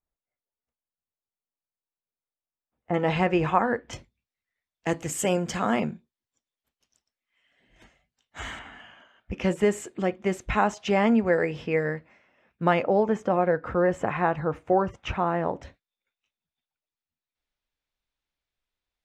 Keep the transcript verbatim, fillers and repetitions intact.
and a heavy heart at the same time. Because this, like this past January here, my oldest daughter, Carissa, had her fourth child.